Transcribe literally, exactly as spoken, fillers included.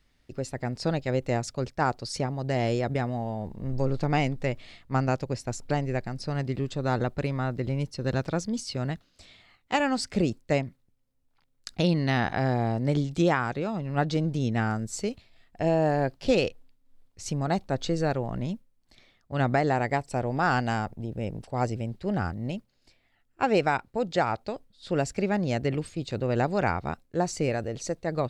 Di questa canzone che avete ascoltato, Siamo Dei, abbiamo volutamente mandato questa splendida canzone di Lucio Dalla prima dell'inizio della trasmissione, erano scritte in, eh, nel diario, in un'agendina anzi, eh, che Simonetta Cesaroni, una bella ragazza romana di quasi ventuno anni, aveva poggiato sulla scrivania dell'ufficio dove lavorava la sera del sette agosto